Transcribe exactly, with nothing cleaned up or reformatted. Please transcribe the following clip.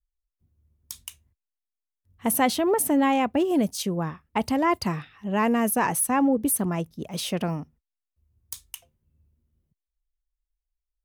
Hasashen masana ya bayyana cewa a Talata rana za a samu bisa maki ashirin.